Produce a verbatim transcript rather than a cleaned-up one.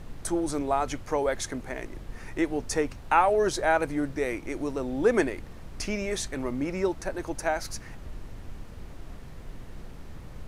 Tools and Logic Pro X Companion. It will take hours out of your day. It will eliminate tedious and remedial technical tasks